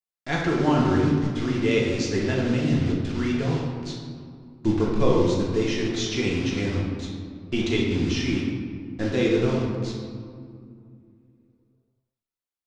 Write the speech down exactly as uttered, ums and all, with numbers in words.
After wandering for three days, they met a man with three dogs, who proposed that they should exchange animals, he taking the sheep, and they the dogs.